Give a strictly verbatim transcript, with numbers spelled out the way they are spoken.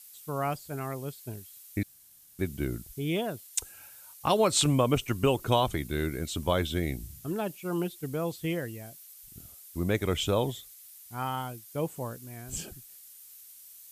for us and our listeners. He's a dude. He is. I want some uh, Mister Bill coffee, dude, and some Visine. I'm not sure Mister Bill's here yet. Can we make it ourselves? Uh, go for it, man.